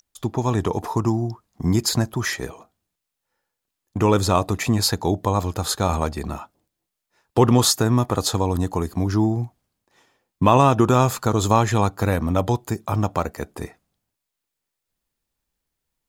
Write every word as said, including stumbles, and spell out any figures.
Vstupovali do obchodů, nic netušil. Dole v zátočině se koupala vltavská hladina. Pod mostem pracovalo několik mužů. Malá dodávka rozvážela krém na boty a na parkety.